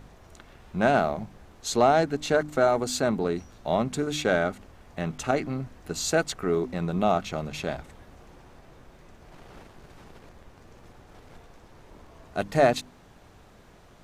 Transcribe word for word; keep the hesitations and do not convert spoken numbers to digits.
Now, slide the check valve assembly onto the shaft and tighten the set screw in the notch on the shaft. Attach